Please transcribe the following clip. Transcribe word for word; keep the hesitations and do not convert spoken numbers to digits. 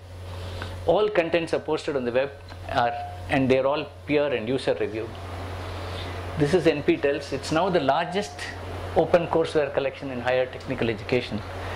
All contents are posted on the web are, and they are all peer and user reviewed. This is N P T E L S. It's now the largest open courseware collection in higher technical education.